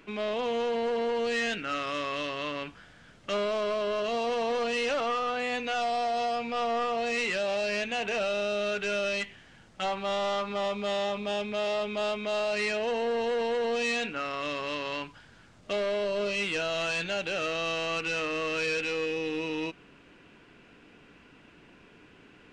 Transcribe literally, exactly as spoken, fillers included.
Moyanam, Oyanam, Oyanadadai, Ama Mama Mama Mama Yoyanam, Oyanadadai.